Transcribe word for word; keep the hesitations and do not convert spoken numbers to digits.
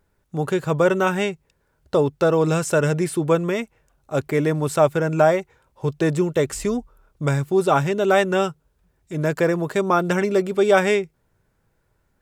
मूंखे ख़बर नाहे त उतर-ओलह सरहदी सूबनि में अकेले मुसाफ़िरनि लाइ हुते जूं टैक्सियूं महफ़ूज़ आहिनि अलाइ न। इन करे मूंखे मांधाणी लॻी पई आहे।